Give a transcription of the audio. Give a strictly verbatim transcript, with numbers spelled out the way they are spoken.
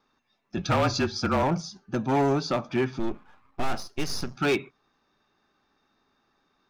The township surrounds the boroughs of Deerfield, Bass is separate.